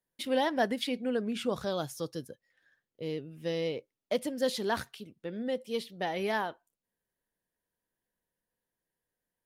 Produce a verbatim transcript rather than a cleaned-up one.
בשבילהם, ועדיף שיתנו למישהו אחר לעשות את זה. ועצם זה שלך, כאילו, באמת יש בעיה